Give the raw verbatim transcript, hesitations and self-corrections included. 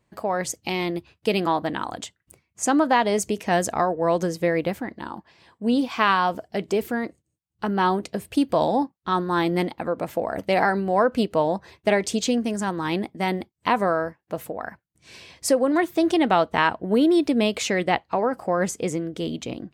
course and getting all the knowledge. Some of that is because our world is very different now. We have a different amount of people online than ever before. There are more people that are teaching things online than ever before. So when we're thinking about that, we need to make sure that our course is engaging.